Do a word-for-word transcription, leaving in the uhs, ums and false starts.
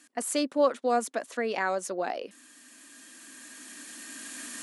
A seaport was but three hours away.